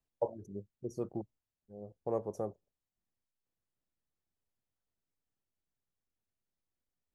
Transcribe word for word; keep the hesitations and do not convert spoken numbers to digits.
Obviously. Das wird gut. Ja, hundert Prozent.